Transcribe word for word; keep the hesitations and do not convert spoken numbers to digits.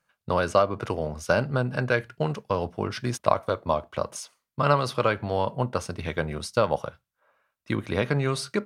Neue Cyberbedrohung Sandman entdeckt und Europol schließt Dark Web Marktplatz. Mein Name ist Frederik Mohr und das sind die Hacker News der Woche. Die Weekly Hacker News gibt